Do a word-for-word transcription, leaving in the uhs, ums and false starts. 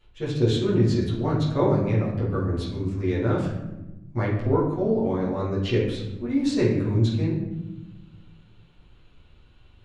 Just as soon as it's once going, it ought to burn smoothly enough. Might pour coal oil on the chips. What do you say, Coonskin?